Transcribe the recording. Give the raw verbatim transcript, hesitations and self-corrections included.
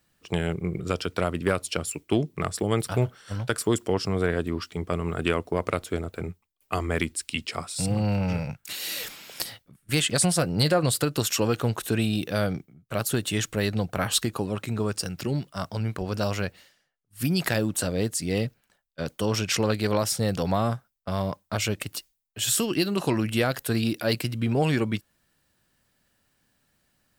začať tráviť viac času tu, na Slovensku, aha, aha. tak svoju spoločnosť riadi už tým pádom na diaľku a pracuje na ten americký čas. Mm. Vieš, ja som sa nedávno stretol s človekom, ktorý e, pracuje tiež pre jedno pražské coworkingové centrum a on mi povedal, že vynikajúca vec je to, že človek je vlastne doma a, a že keď že sú jednoducho ľudia, ktorí aj keď by mohli robiť